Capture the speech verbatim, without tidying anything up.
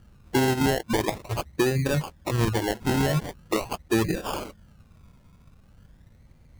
estudio de las bacterias, en biología, bacterias.